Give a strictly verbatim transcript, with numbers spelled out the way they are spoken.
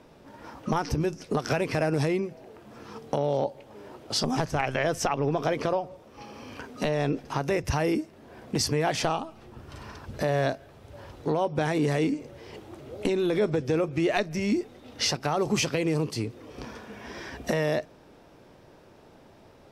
maanta mid la qarin karaanu hayn oo samaxata cadceed sacab lagu ma qarin karo een haday tahay dhismayaasha ee loo baahan yahay in laga bedelo bi'adii shaqaaluhu ku shaqeynayeen runtii ee